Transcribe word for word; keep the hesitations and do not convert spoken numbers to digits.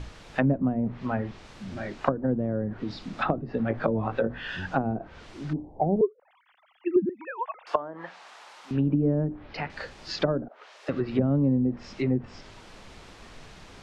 I met my my my partner there, who's obviously my co-author. Uh, all it was a fun media tech startup that was young and in its in its